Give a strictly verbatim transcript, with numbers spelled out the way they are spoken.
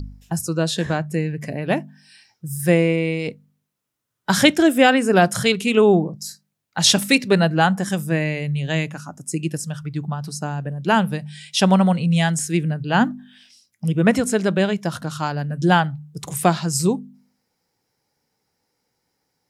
אז תודה שבאת וכאלה. והכי טריוויאלי זה להתחיל, כאילו, השפיט בנדל"ן, תכף נראה ככה, תציגי את עצמך בדיוק מה את עושה בנדל"ן, ויש המון המון עניין סביב נדל"ן. אני באמת ארצה לדבר איתך ככה על הנדל"ן בתקופה הזו,